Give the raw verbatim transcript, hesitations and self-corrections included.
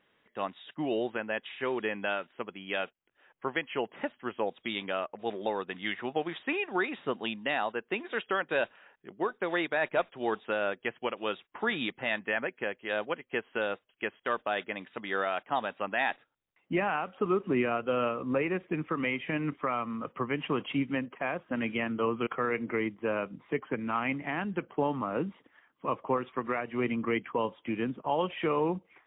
on schools, and that showed in uh, some of the uh, provincial test results being uh, a little lower than usual. But we've seen recently now that things are starting to work their way back up towards, uh, guess what it was pre-pandemic. Uh, what guess uh, guess start by getting some of your uh, comments on that. Yeah, absolutely. Uh, the latest information from provincial achievement tests, and again, those occur in grades uh, six and nine, and diplomas, of course, for graduating grade twelve students, all show